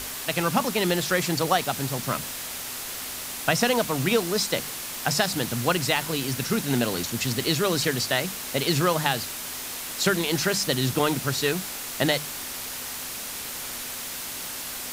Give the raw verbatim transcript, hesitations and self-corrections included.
and Republican administrations alike up until Trump. By setting up a realistic assessment of what exactly is the truth in the Middle East, which is that Israel is here to stay, that Israel has certain interests that it is going to pursue, and that